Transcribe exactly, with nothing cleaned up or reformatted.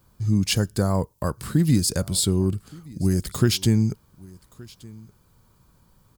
who checked out our previous episode with Christian